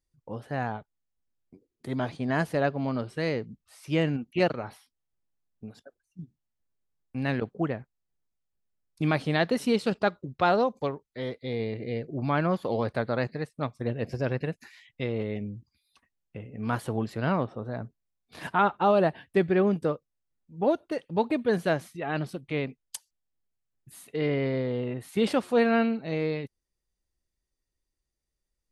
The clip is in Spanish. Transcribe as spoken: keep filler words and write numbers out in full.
O sea, ¿te imaginas? Era como, no sé, cien tierras. No sé, una locura. Imagínate si eso está ocupado por eh, eh, eh, humanos o extraterrestres, no, serían extraterrestres eh, eh, más evolucionados. O sea. Ah, ahora te pregunto, ¿vos, te- vos qué pensás? Si- ah, no sé, que eh, si ellos fueran, eh,